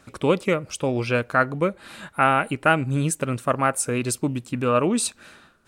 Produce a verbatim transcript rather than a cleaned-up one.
кто те, что уже как бы. И там министр информации Республики Беларусь